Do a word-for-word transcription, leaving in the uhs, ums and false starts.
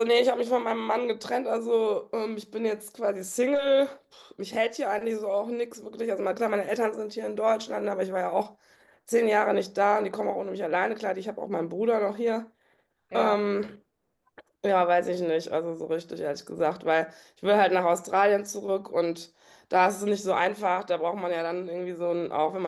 Nee, ich habe mich von meinem Mann getrennt, also ähm, ich bin jetzt quasi Single. Mich hält hier eigentlich so auch nichts wirklich. Also mal klar, meine Eltern sind hier in Deutschland, aber ich war ja auch zehn Jahre nicht da und die kommen auch ohne mich alleine klar. Ich habe auch meinen Bruder noch hier. Ja. Ähm, ja, weiß ich nicht, also so richtig, ehrlich gesagt, weil ich will halt nach Australien zurück und da ist es nicht so einfach. Da braucht man ja dann irgendwie so ein, auch wenn